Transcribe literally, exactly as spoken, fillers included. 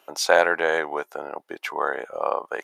on Saturday with an obituary of a